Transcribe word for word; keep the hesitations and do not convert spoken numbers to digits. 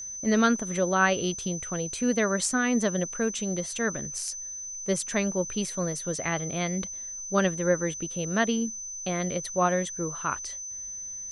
In the month of July eighteen twenty-two, there were signs of an approaching disturbance. This tranquil peacefulness was at an end. One of the rivers became muddy, and its waters grew hot.